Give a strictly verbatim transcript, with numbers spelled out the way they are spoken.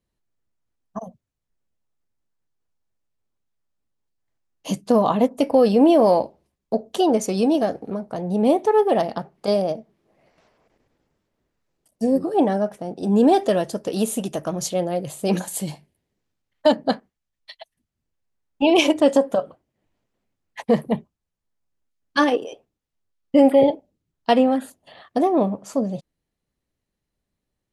はい。えっと、あれってこう弓を、大きいんですよ。弓がなんかにメートルぐらいあって、すごい長くて、にメートルはちょっと言い過ぎたかもしれないです。すいません。にメートルちょっと、はい、全然あります。あ、でも、そうですね。